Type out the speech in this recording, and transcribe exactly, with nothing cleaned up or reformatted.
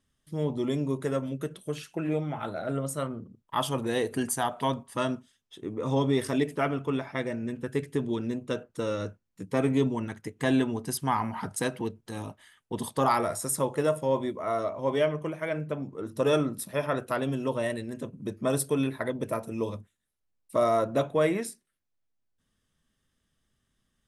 اسمه دولينجو كده، ممكن تخش كل يوم على الأقل مثلا عشر دقايق تلت ساعة بتقعد فاهم. هو بيخليك تعمل كل حاجة، إن أنت تكتب وإن أنت ت- تترجم وإنك تتكلم وتسمع محادثات وت... وتختار على أساسها وكده. فهو بيبقى هو بيعمل كل حاجة، إن أنت الطريقة الصحيحة لتعليم اللغة، يعني إن أنت بتمارس كل الحاجات بتاعة اللغة. فده كويس.